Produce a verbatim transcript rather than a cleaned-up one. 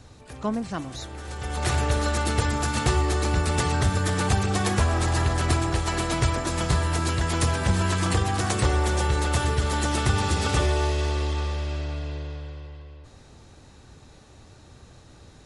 Comenzamos.